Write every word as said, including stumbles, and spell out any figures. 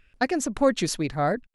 I can support you, sweetheart.